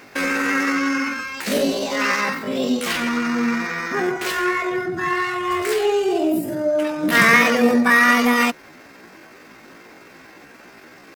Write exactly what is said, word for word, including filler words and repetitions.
Malu